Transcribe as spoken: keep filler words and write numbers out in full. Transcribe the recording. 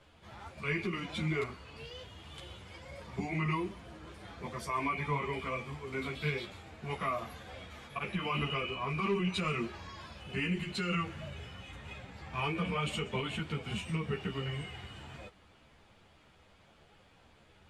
రైతులు ఇచ్చిన భూములు ఒక సామాజిక వర్గం కాదు, లేదంటే ఒక పార్టీ వాళ్ళు కాదు, అందరూ ఇచ్చారు. దేనికి ఇచ్చారు? ఆంధ్ర రాష్ట్ర భవిష్యత్తు దృష్టిలో పెట్టుకుని